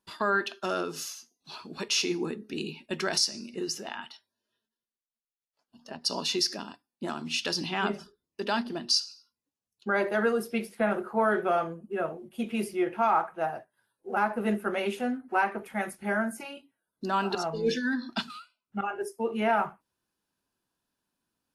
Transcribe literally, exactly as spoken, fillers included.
part of what she would be addressing is that. But that's all she's got. You know, I mean, she doesn't have yeah. the documents. Right. That really speaks to kind of the core of, um, you know, key piece of your talk, that lack of information, lack of transparency. Non-disclosure. Um, non-disclosure, yeah.